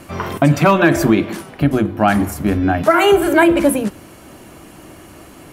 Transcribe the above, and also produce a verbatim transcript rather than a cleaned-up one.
Until next week. I can't believe Brian gets to be a knight. Brian's his knight because he